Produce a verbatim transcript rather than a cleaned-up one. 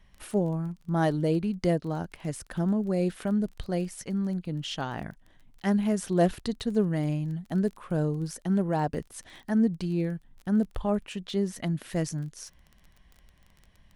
For my Lady Dedlock has come away from the place in Lincolnshire, and has left it to the rain, and the crows, and the rabbits, and the deer, and the partridges and pheasants.